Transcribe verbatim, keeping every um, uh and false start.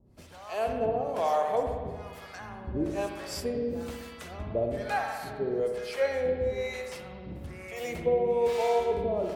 And now our host, the M C, the master of change, Filippo Balboni.